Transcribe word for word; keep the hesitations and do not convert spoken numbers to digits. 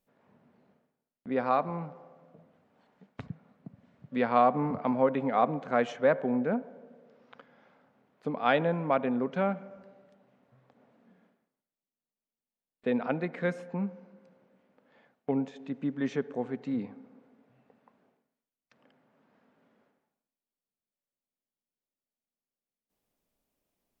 Wir haben, wir haben am heutigen Abend drei Schwerpunkte. Zum einen Martin Luther, den Antichristen und die biblische Prophetie.